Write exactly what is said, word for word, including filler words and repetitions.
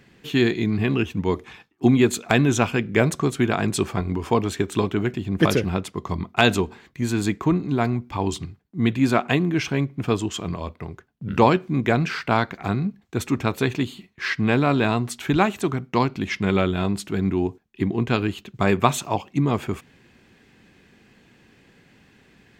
Hier in Henrichenburg, um jetzt eine Sache ganz kurz wieder einzufangen, bevor das jetzt Leute wirklich einen Bitte. falschen Hals bekommen. Also, diese sekundenlangen Pausen mit dieser eingeschränkten Versuchsanordnung deuten ganz stark an, dass du tatsächlich schneller lernst, vielleicht sogar deutlich schneller lernst, wenn du im Unterricht bei was auch immer für